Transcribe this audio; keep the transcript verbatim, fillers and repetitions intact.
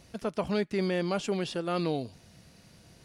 את התוכנית עם משהו משלנו.